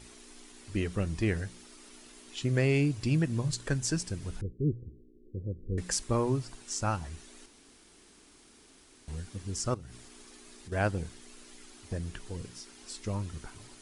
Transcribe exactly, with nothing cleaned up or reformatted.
Be a frontier, she may deem it most consistent with her faith to have her exposed side of the southern, rather than towards stronger power.